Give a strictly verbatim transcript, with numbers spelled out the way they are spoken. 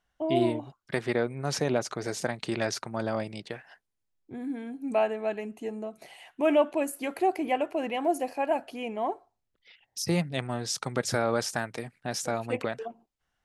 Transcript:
Y Oh, prefiero, no sé, las cosas tranquilas como la vainilla. ujú, vale, vale, entiendo. Bueno, pues yo creo que ya lo podríamos dejar aquí, ¿no? Sí, hemos conversado bastante, ha estado muy bueno. Perfecto.